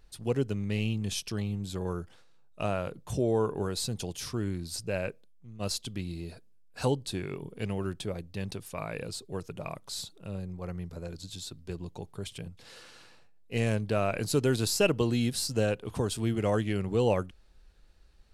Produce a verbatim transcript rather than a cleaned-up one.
So what are the main streams or uh, core or essential truths that must be held to in order to identify as Orthodox? Uh, and what I mean by that is just a biblical Christian. And uh, and so there's a set of beliefs that, of course, we would argue and will argue